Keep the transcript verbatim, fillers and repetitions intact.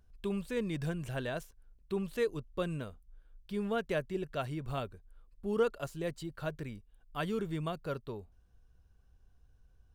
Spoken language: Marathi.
तुमचे निधन झाल्यास तुमचे उत्पन्न किंवा त्यातील काही भाग पूरक असल्याची खात्री आयुर्विमा करतो.